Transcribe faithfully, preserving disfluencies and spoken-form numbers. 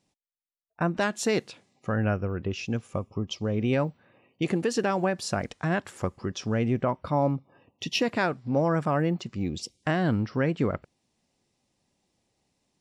And that's it for another edition of Folk Roots Radio. You can visit our website at folk roots radio dot com to check out more of our interviews and radio episodes.